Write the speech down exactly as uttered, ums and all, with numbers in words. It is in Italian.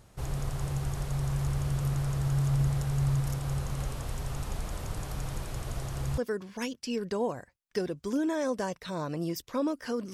Delivered right to your door. Go to Blue Nile dot com and use promo code